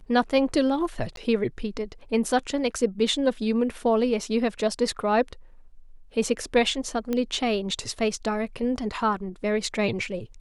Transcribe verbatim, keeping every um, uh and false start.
"Nothing to laugh at," he repeated, "in such an exhibition of human folly as you have just described?" His expression suddenly changed, his face darkened and hardened very strangely.